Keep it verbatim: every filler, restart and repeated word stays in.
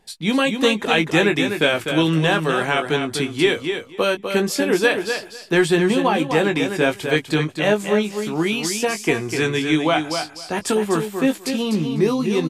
You might, you think, might think identity, identity theft, theft will never, never happen, happen to you, to you. But, but consider, consider this. this. There's a There's new, a new identity, identity theft, theft victim every three seconds in the U S That's over fifteen million